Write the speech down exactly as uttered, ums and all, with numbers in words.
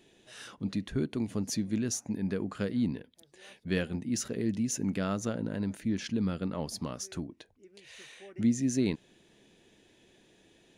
und die Tötung von Zivilisten in der Ukraine, während Israel dies in Gaza in einem viel schlimmeren Ausmaß tut. Wie Sie sehen,